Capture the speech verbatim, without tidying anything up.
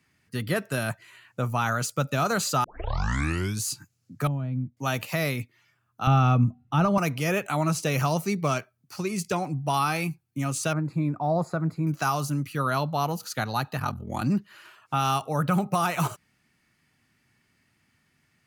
to get the, the virus. But the other side is going like, hey, um, I don't want to get it. I want to stay healthy, but please don't buy, you know, seventeen, all seventeen thousand Purell bottles because I'd like to have one, uh, or don't buy